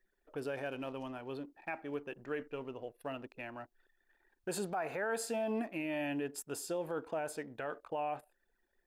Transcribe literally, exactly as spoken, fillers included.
because I had another one that I wasn't happy with that draped over the whole front of the camera. This is by Harrison, and it's the Silver Classic Dark Cloth.